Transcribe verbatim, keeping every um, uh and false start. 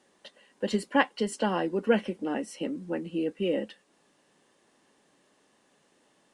but his practised eye would recognize him when he appeared.